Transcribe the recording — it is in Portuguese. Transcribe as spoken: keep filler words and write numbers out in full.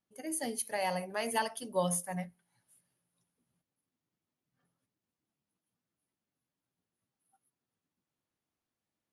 Interessante pra ela, ainda mais ela que gosta, né?